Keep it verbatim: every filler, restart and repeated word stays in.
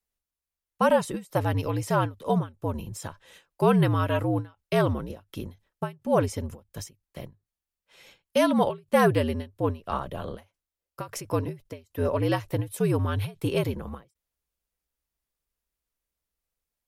Paras ystäväni oli saanut oman poninsa, Connemaara Ruuna Elmoniakin, vain puolisen vuotta sitten. Elmo oli täydellinen poni Aadalle. Kaksikon yhteistyö oli lähtenyt sujumaan heti erinomaisesti.